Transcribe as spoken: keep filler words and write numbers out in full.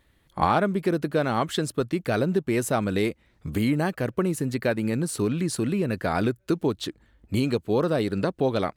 ஆரம்பிக்கிறதுக்கான options பத்தி கலந்து பேசாமலே வீணா கற்பனை செஞ்சுக்காதீங்கன்னு சொல்லி சொல்லி எனக்கு அலுத்துப் போச்சு. நீங்க போறதா இருந்தா போகலாம்.